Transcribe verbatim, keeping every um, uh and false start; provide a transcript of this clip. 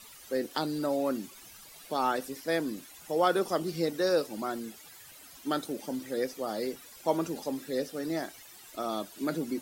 เป็น unknown file system เพราะว่าด้วยความที่ header ของมันมันถูก compress ไว้พอมันถูก compress ไว้เนี่ยเอ่อมันถูกบีบ